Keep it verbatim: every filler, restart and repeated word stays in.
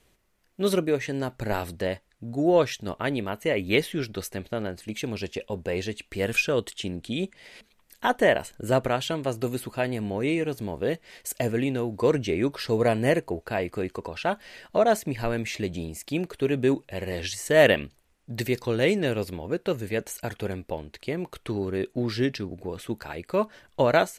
no zrobiło się naprawdę głośno. Animacja jest już dostępna na Netflixie, możecie obejrzeć pierwsze odcinki. A teraz zapraszam Was do wysłuchania mojej rozmowy z Eweliną Gordziejuk, showrunnerką Kajko i Kokosza oraz Michałem Śledzińskim, który był reżyserem. Dwie kolejne rozmowy to wywiad z Arturem Pątkiem, który użyczył głosu Kajko, oraz